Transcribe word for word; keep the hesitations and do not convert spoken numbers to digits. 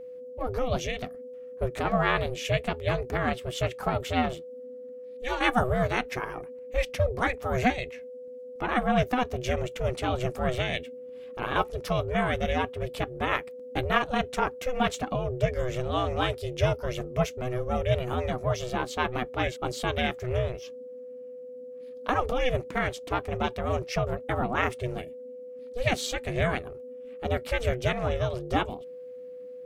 or ghoulish either, who'd come around and shake up young parents with such croaks as, "You'll never rear that child. He's too bright for his age." But I really thought that Jim was too intelligent for his age, and I often told Mary that he ought to be kept back, and not let talk too much to old diggers and long lanky jokers of bushmen who rode in and hung their horses outside my place on Sunday afternoons. I don't believe in parents talking about their own children everlastingly. You get sick of hearing them, and their kids are generally little devils.